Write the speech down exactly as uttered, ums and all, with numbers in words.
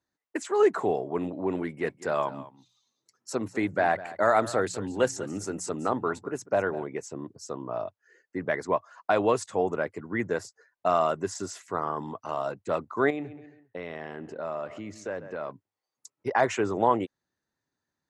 it's really cool when when we get um, some feedback, or I'm sorry, some listens and some numbers, but it's better when we get some some uh, feedback as well. I was told that I could read this. Uh, this is from uh, Doug Green, and uh, he said, uh, he actually is a long